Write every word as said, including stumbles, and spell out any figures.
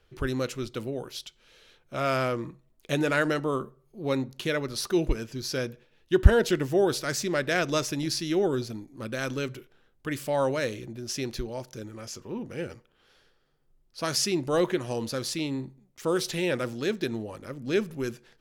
pretty much was divorced. Um, and then I remember one kid I went to school with who said, your parents are divorced. I see my dad less than you see yours. And my dad lived pretty far away and didn't see him too often. And I said, oh man. So I've seen broken homes. I've seen firsthand. I've lived in one. I've lived with